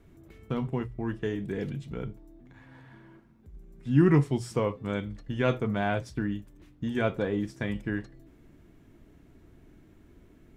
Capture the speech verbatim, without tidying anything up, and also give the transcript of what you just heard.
seven point four K damage, man. Beautiful stuff, man. He got the mastery. He got the ace tanker.